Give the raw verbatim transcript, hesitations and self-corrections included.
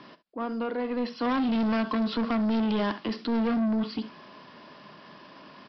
Cuando regresó a Lima con su familia, estudió música.